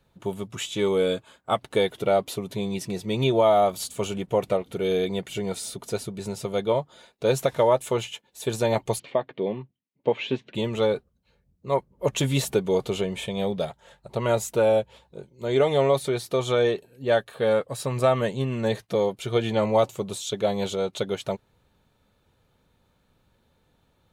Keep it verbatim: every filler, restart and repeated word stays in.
wypuściły apkę, która absolutnie nic nie zmieniła, stworzyli portal, który nie przyniósł sukcesu biznesowego, to jest taka łatwość stwierdzenia post factum po wszystkim, że no oczywiste było to, że im się nie uda. Natomiast no ironią losu jest to, że jak osądzamy innych, to przychodzi nam łatwo dostrzeganie, że czegoś tam